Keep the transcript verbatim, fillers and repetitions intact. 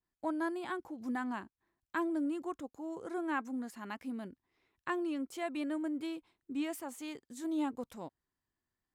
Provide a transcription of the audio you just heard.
अन्नानै आंखौ बुनाङा। आं नोंनि गथ'खौ रोङा बुंनो सानाखैमोन। आंनि ओंथिया बेनोमोन दि बियो सासे जुनिया गथ'।